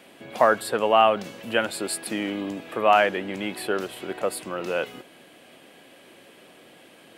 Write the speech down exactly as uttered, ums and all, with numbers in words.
parts have allowed Genesis to provide a unique service for the customer that